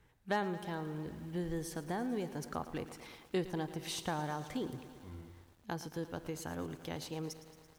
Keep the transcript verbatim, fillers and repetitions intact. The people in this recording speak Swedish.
Vem kan bevisa den vetenskapligt utan att det förstör allting? Mm. Alltså typ att det är så här olika kemiska